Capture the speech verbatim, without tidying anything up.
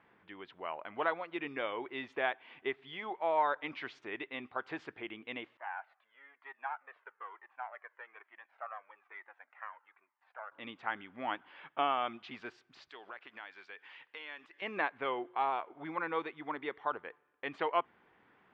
do as well. And what I want you to know is that if you are interested in participating in a fast, you did not miss the boat. It's not like a thing that if you didn't start on Wednesday, it doesn't count. You can start anytime you want. Um, Jesus still recognizes it. And in that, though, uh, we want to know that you want to be a part of it. And so up